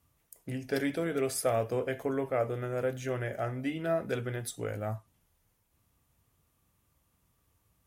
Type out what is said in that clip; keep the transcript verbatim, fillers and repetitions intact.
Il territorio dello Stato è collocato nella regione andina del Venezuela.